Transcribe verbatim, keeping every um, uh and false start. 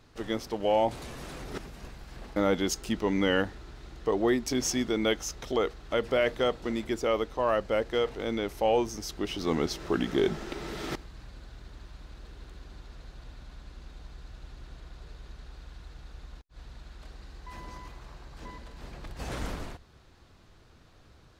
against the wall, and I just keep him there. But wait to see the next clip. I back up when he gets out of the car. I back up and it falls and squishes him. It's pretty good.